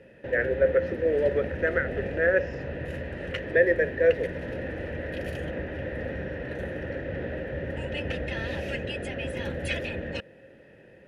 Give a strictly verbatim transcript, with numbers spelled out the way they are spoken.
يعني لما اشوفه هو بيجتمع بالناس مالي مركزه. 오백 미터 분기점에서 천안